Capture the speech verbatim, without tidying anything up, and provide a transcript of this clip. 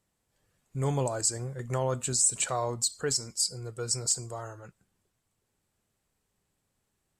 Normalizing acknowledges the child's presence in the business environment.